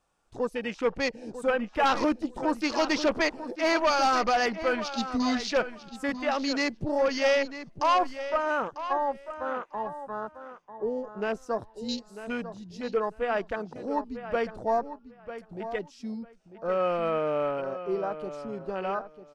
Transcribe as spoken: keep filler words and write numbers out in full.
Trop c'est déchopé, ce M K retire trop, c'est redéchopé, et voilà un balai punch qui touche, c'est terminé pour Oye. Enfin, enfin, enfin, on a sorti ce D J de l'enfer avec un gros Big Bite trois, mais Kachu, euh, et là Kachu est bien là.